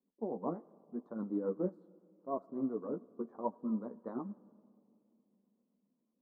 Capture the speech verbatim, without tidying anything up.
"All right," returned the ogress, fastening the rope which Halfmoon let down.